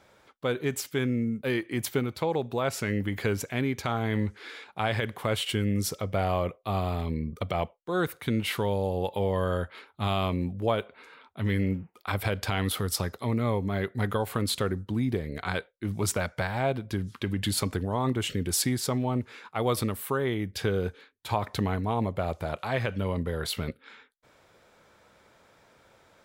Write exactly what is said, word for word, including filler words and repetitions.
But it's been a, it's been a total blessing, because anytime I had questions about um, about birth control or um, what, I mean, I've had times where it's like, oh no, my, my girlfriend started bleeding. I, was that bad? Did did we do something wrong? Does she need to see someone? I wasn't afraid to talk to my mom about that. I had no embarrassment.